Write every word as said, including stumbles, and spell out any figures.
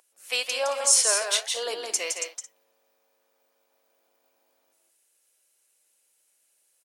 Video Research Limited.